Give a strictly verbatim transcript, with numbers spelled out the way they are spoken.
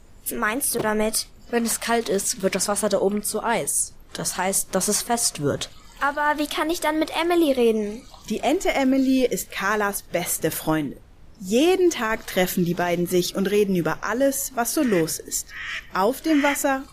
Was meinst du damit? Wenn es kalt ist, wird das Wasser da oben zu Eis. Das heißt, dass es fest wird. Aber wie kann ich dann mit Emily reden? Die Ente Emily ist Carlas beste Freundin. Jeden Tag treffen die beiden sich und reden über alles, was so los ist. Auf dem Wasser